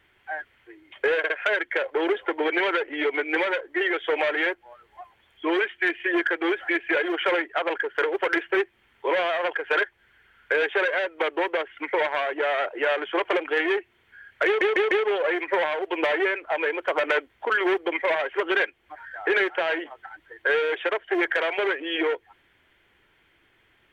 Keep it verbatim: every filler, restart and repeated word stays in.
xeerka dhowrista gobonimada iyo midnimada geyga Soomaaliyeed dooristiisi iyo ka dooristiisi ayuu shalay hadalka sare u fadhiistay golaha hadalka sare ee shalay aad baa doodaas muxuu ahaa yaa yaa la soo falanqeeyay ayuu ay muxuu ahaa u bandaayeen ama ay mataqaanaa kulligood muxuu ahaa isla qireen inay tahay sharafta iyo karaamada iyo